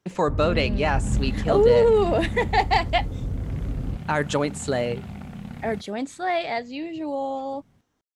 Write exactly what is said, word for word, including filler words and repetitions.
Foreboding, mm. yes, we killed Ooh. it. Our joint slay. Our joint slay, as usual.